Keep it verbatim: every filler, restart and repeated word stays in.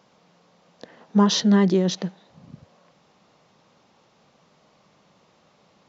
машина одежда